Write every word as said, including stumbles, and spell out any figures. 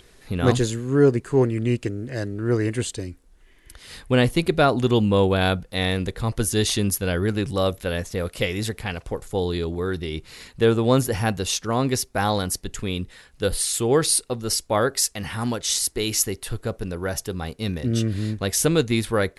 You know? Which is really cool and unique and, and really interesting. When I think about Little Moab and the compositions that I really loved, that I say, okay, these are kind of portfolio worthy, they're the ones that had the strongest balance between the source of the sparks and how much space they took up in the rest of my image. Mm-hmm. Like some of these were like,